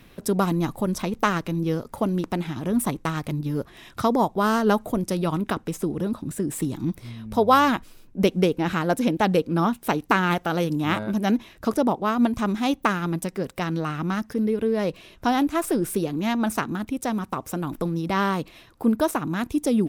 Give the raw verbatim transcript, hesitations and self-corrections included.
ปัจจุบันเนี่ยคนใช้ตากันเยอะคนมีปัญหาเรื่องสายตากันเยอะเขาบอกว่าแล้วคนจะย้อนกลับไปสู่เรื่องของสื่อเสียงเพราะว่าเด็กๆอะค่ะเราจะเห็นแต่เด็กเนาะสายตาแต่อะไรอย่างเงี้ยเพราะฉะนั้นเขาจะบอกว่ามันทำให้ตามันจะเกิดการล้ามากขึ้นเรื่อยๆเพราะฉะนั้นถ้าสื่อเสียงเนี่ยมันสามารถที่จะมาตอบสนองตรงนี้ได้คุณก็สามารถที่จะอยู่